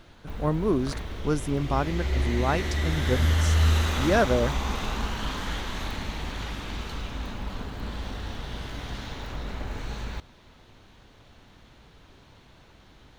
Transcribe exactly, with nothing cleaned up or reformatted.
Ormuzd was the embodiment of light and goodness. The other